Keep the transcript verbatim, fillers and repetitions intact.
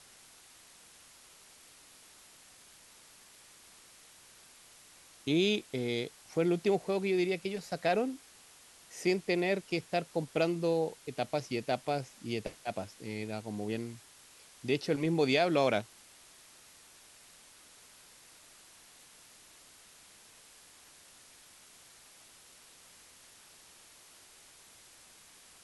Y eh, fue el último juego que yo diría que ellos sacaron sin tener que estar comprando etapas y etapas y etapas. Era como bien. De hecho, el mismo Diablo ahora.